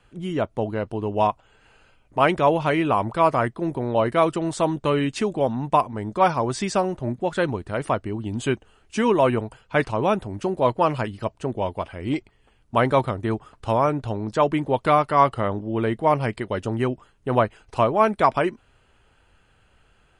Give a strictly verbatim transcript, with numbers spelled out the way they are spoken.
醫日報嘅報道話，馬英九喺南加大公共外交中心對超過五百名該校師生同國際媒體發表演說，主要內容係台灣同中國嘅關係以及中國嘅崛起。馬英九強調，台灣同周邊國家加強互利關係極為重要，因為台灣夾喺